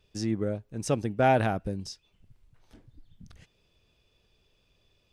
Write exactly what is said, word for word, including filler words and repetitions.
zebra and something bad happens.